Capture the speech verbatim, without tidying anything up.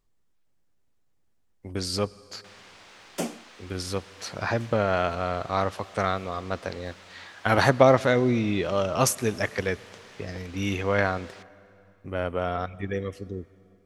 بالظبط. بالظبط، احب اعرف اكتر عنه عامه يعني. انا بحب اعرف قوي اصل الاكلات، يعني دي هوايه عندي، بقى عندي دايما فضول.